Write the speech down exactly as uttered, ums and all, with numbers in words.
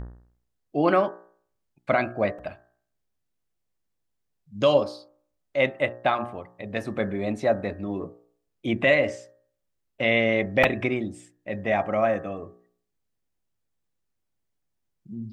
Uno, Frank Cuesta. Dos, Ed Stanford, es de supervivencia desnudo. Y tres, eh, Bear Grylls, es de A Prueba de Todo.